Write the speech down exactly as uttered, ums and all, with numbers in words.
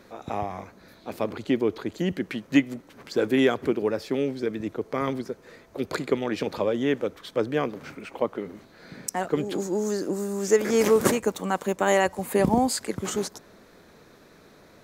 à, à fabriquer votre équipe. Et puis, dès que vous avez un peu de relations, vous avez des copains, vous avez compris comment les gens travaillaient, bah, tout se passe bien. Donc, je, je crois que... Alors, comme vous, vous, vous aviez évoqué, quand on a préparé la conférence, quelque chose